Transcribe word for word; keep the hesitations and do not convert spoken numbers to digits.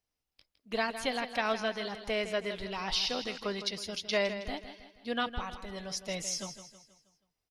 grazie alla causa dell'attesa del rilascio del codice sorgente di una parte dello stesso.